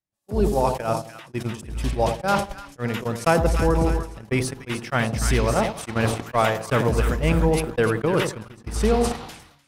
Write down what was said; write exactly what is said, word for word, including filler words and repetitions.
fully block it up, leaving just a two block path. We're going to go inside the portal and basically try and seal it up. So you might have to try several different angles, but there we go, it's completely sealed.